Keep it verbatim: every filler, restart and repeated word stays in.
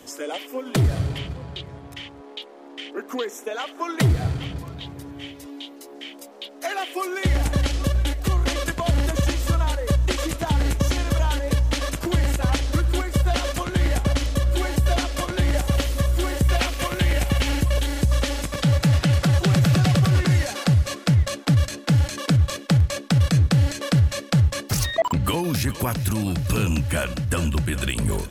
Questa è la follia. Questa è la follia. È la follia. Corrente botte funzionale, digitale, cerebrale. Questa, questa è la follia. Questa è la follia. Questa è la follia. Questa è la follia. Gol G quatro, pancadão do Pedrinho.